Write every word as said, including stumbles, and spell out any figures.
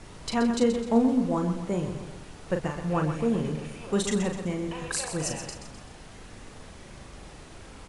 tempted only one thing, but that one thing was to have been exquisite.